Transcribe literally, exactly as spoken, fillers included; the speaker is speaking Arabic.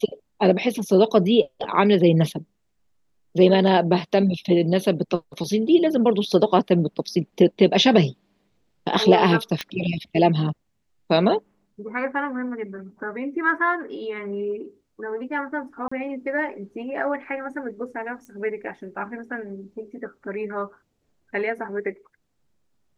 انا بحس الصداقه دي عامله زي النسب. زي ما انا بهتم في النسب بالتفاصيل دي، لازم برضو الصداقه اهتم بالتفاصيل، ت- تبقى شبهي في هو اخلاقها، ده. في تفكيرها، في كلامها. فاهمه؟ دي حاجة فعلا مهمة جدا. طب انتي مثلا يعني لو ليكي مثلا صحاب يعني كده، انتي ايه أول حاجة مثلا بتبصي عليها في صاحبتك عشان تعرفي مثلا ان انتي تختاريها خليها صاحبتك؟